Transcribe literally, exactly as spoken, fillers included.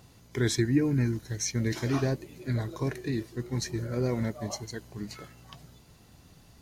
Recibió una educación de calidad en la corte y fue considerada una princesa culta.